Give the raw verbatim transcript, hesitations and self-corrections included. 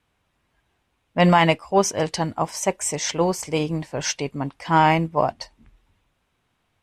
Wenn meine Großeltern auf Sächsisch loslegen, versteht man kein Wort.